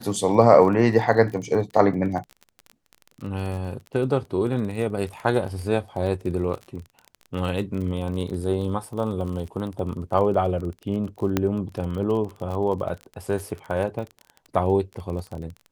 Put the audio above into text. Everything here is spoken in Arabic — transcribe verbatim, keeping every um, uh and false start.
توصل لها، أو ليه دي حاجة أنت مش قادر تتعالج منها؟ آآ تقدر تقول إن هي بقت حاجة أساسية في حياتي دلوقتي، مواعيد م يعني زي مثلًا لمّا يكون أنت متعوّد على routine كل يوم بتعمله، فهو بقت أساسي في حياتك، اتعوّدت خلاص عليه.